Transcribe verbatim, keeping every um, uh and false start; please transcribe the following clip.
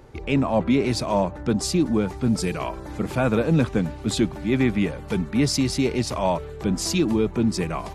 N A B S A punt co punt za. Vir verdere inligting besoek w w w punt b c c s a punt co punt za.